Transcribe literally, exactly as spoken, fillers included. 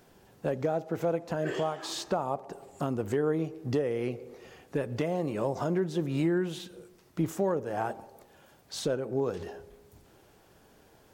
that God's prophetic time clock stopped on the very day that Daniel, hundreds of years before that, said it would.